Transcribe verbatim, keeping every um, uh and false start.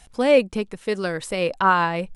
Plague, take the fiddler, say I.